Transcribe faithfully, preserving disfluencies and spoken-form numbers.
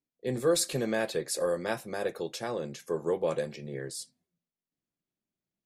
Inverse kinematics are a mathematical challenge for robot engineers.